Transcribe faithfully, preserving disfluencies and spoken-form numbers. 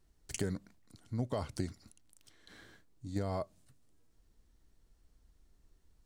nukahti ja